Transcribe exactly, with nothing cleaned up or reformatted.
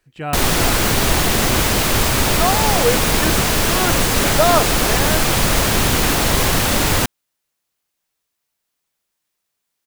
Good job. No, it's just good stuff, man.